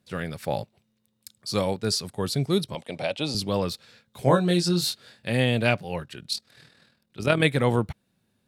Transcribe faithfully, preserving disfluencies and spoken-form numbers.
during the fall. So this, of course, includes pumpkin patches as well as corn mazes and apple orchards. Does that make it over?